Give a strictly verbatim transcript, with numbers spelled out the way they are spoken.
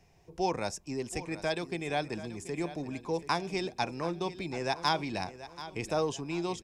Porras y del secretario general del Ministerio Público, Ángel Arnoldo Pineda Ávila. Estados Unidos